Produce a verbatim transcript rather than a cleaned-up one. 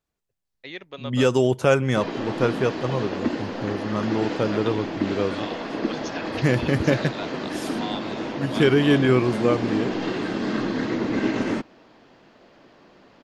Hayır, bana Ya bak. da otel mi yaptık? Otel fiyatlarına da bir bakmak lazım. Ben de otellere bakayım birazcık. Oteller, oteller. Aman Bir aman kere aman. geliyoruz lan diye.